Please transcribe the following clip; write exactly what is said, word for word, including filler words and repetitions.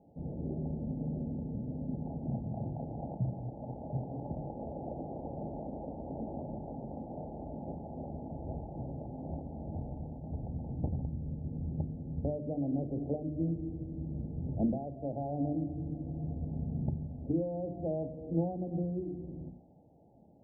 President Missus Lindsay, Ambassador Harriman, Heroes of Normandy,